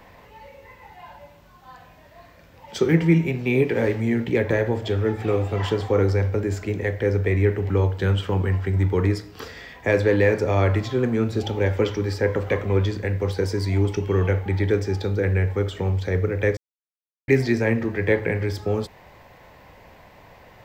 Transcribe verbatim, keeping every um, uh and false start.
So it will innate uh, immunity, a type of general flow functions. For example, the skin acts as a barrier to block germs from entering the bodies, as well as uh, digital immune system refers to the set of technologies and processes used to protect digital systems and networks from cyber attacks. It is designed to detect and respond